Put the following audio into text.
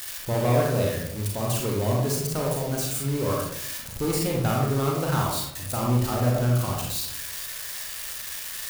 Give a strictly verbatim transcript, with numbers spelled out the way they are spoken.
Twelve hours later, in response to a long-distance telephone message from New York, police came bounding around to the house and found me tied up and unconscious.